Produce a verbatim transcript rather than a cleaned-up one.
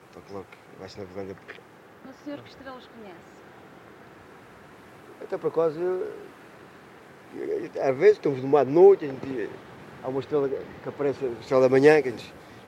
Toque logo, vais na vergonha. O senhor que estrelas conhece? Até por acaso, às vezes estamos numa noite, a gente, há uma estrela que aparece no céu da manhã, que a gente